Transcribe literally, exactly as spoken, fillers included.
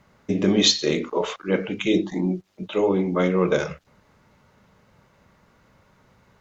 made the mistake of replicating drawing by Rodin.